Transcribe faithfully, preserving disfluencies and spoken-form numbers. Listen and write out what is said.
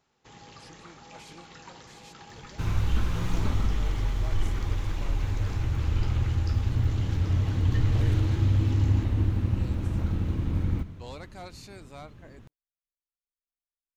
Dolara karşı zarar